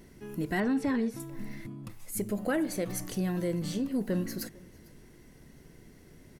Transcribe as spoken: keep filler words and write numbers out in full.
n'est pas un service. C'est pourquoi le service client d'Engie ou Paiement sous